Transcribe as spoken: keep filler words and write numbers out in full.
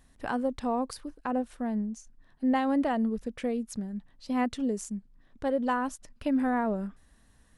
to other talks with other friends, and now and then with the tradesmen she had to listen, but at last came her hour.